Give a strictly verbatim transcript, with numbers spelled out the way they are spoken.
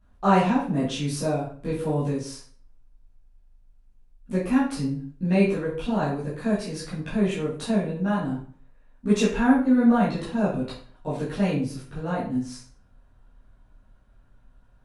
I have met you, sir, before this." The captain made the reply with a courteous composure of tone and manner, which apparently reminded Herbert of the claims of politeness.